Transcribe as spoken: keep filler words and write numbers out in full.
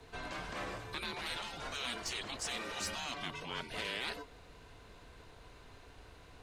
อนามัยระบุเตือนฉีดวัคซีนบูสเตอร์แบบหวานแห